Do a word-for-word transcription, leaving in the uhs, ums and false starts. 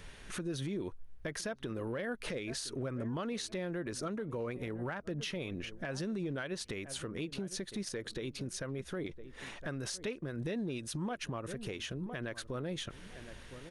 for this view, except in the rare case when the money standard is undergoing a rapid change, as in the United States from eighteen sixty-six to eighteen seventy-three, and the statement then needs much modification and explanation.